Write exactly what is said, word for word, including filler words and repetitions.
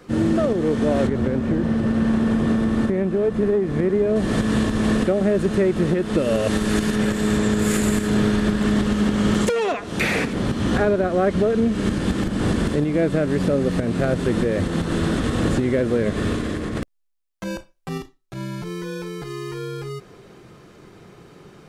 Hello, little vlog adventure. If you enjoyed today's video, don't hesitate to hit the fuck out of that like button, and you guys have yourselves a fantastic day. See you guys later.